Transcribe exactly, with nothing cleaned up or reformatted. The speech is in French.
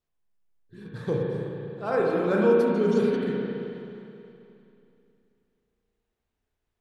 Ah, j'ai vraiment tout donné.